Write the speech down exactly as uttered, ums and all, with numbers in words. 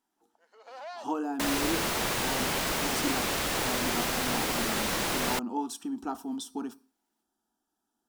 Holla me on all streaming platforms, Spotify.